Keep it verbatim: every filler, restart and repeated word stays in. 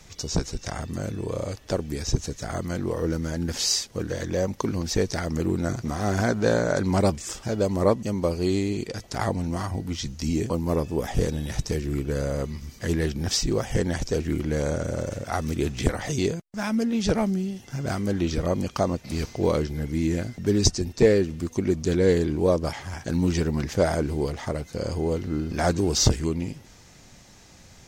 ستتعامل والتربية ستتعامل وعلماء النفس والإعلام كلهم سيتعاملون مع هذا المرض. هذا مرض ينبغي التعامل معه بجدية، والمرض أحيانا يحتاج إلى علاج نفسي وأحيانا يحتاج إلى عملية جراحية. هذا عمل إجرامي، هذا عمل إجرامي قامت به قوى أجنبية بالاستنتاج بكل الدلائل الواضحة المجرم الفاعل هو الحركة هو العدو الصهيوني.